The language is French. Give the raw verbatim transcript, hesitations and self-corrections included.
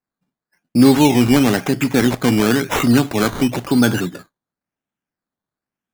Novo revient dans la capitale espagnole, signant pour l'Atlético Madrid.